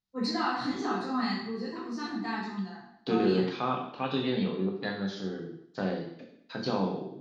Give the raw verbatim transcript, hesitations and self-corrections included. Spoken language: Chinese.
我知道很小众哎，我觉得它不算很大众的对对对，导演。他他最近有一个片子是在，他叫